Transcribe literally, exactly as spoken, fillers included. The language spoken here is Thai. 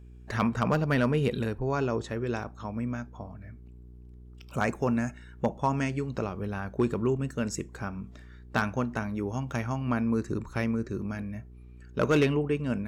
ถามถามว่าทำไมเราไม่เห็นเลยเพราะว่าเราใช้เวลาเขาไม่มากพอนะหลายคนนะบอกพ่อแม่ยุ่งตลอดเวลาคุยกับลูกไม่เกินสิบคำต่างคนต่างอยู่ห้องใครห้องมันมือถือใครมือถือมันนะแล้วก็เลี้ยงลูกได้เงิน